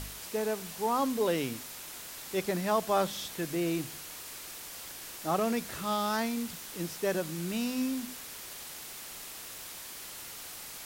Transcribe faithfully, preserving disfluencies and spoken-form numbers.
instead of grumbling. It can help us to be not only kind instead of mean,